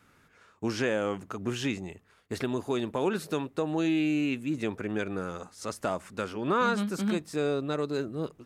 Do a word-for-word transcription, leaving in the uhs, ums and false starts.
уже как бы в жизни. Если мы ходим по улице, то мы видим примерно состав даже у нас, uh-huh, так сказать, uh-huh. народа. Ну,